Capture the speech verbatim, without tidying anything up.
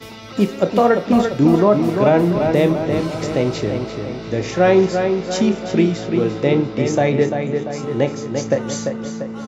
If authorities do not grant them extension, the shrine's chief priest will then decide its next steps.